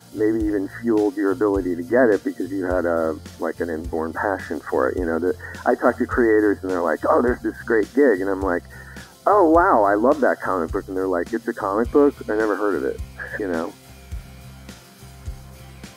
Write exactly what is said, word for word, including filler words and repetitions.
maybe even fueled your ability to get it because you had a like an inborn passion for it. You know, the, I talk to creators and they're like, oh, there's this great gig, and I'm like, oh wow, I love that comic book, and they're like, it's a comic book? I never heard of it, you know.